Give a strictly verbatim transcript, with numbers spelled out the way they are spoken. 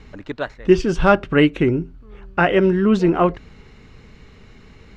This is heartbreaking. I am losing out.